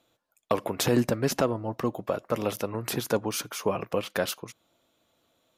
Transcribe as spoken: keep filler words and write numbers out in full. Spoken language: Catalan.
El Consell també estava molt preocupat per les denúncies d'abús sexual pels cascos.